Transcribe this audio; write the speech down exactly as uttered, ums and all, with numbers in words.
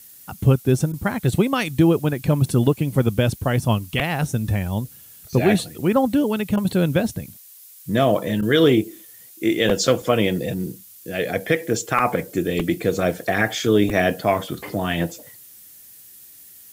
put this in practice. We might do it when it comes to looking for the best price on gas in town, but exactly. we we don't do it when it comes to investing. No, and really, and it's so funny, and, and I, I picked this topic today because I've actually had talks with clients